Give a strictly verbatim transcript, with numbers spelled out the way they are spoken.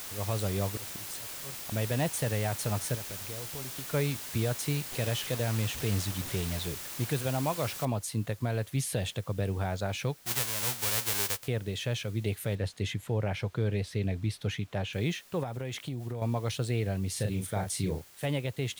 a hazai agrofood szektor, amelyben egyszerre játszanak szerepet geopolitikai, piaci, kereskedelmi és pénzügyi tényezők. Miközben a magas kamatszintek mellett visszaestek a beruházások, ugyanilyen okból egyelőre kérdéses a vidékfejlesztési források őrrészének biztosítása is, továbbra is kiugróan magas az élelmiszerinfláció. Fenyegetést